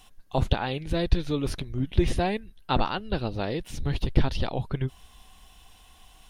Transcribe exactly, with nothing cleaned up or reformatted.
Auf der einen Seite soll es gemütlich sein, aber andererseits möchte Katja auch genügend